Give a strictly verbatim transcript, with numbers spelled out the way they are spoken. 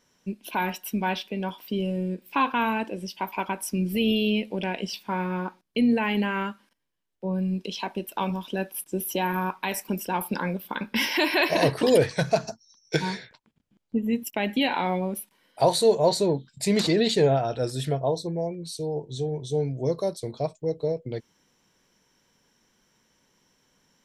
fahre ich zum Beispiel noch viel Fahrrad. Also ich fahre Fahrrad zum See oder ich fahre Inliner. Und ich habe jetzt auch noch letztes Jahr Eiskunstlaufen angefangen. Oh, cool. Ja. Wie sieht es bei dir aus? Auch so, auch so ziemlich ähnlich in der Art. Also ich mache auch so morgens so, so, so ein Workout, so ein Kraftworkout und da